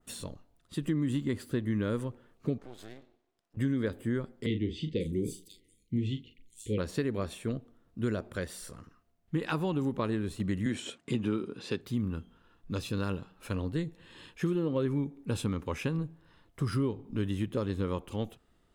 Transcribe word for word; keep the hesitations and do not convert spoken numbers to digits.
C'est une musique extraite d'une œuvre composée d'une ouverture et de six tableaux, musique pour la célébration de la presse. Mais avant de vous parler de Sibelius et de cet hymne national finlandais, je vous donne rendez-vous la semaine prochaine, toujours de dix-huit heures à dix-neuf heures trente,